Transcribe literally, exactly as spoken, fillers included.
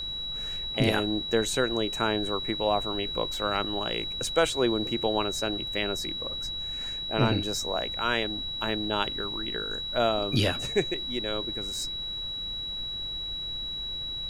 And yeah. there's certainly times where people offer me books where I'm like, especially when people want to send me fantasy books. And mm-hmm. I'm just like, I am I am not your reader. Um, yeah. You know, because